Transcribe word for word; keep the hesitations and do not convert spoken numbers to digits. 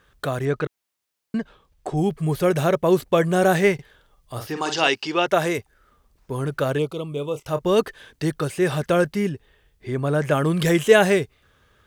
कार्यक्रमादरम्यान खूप मुसळधार पाऊस पडणार आहे असे माझ्या ऐकिवात आहे, पण कार्यक्रम व्यवस्थापक ते कसे हाताळतील हे मला जाणून घ्यायचे आहे.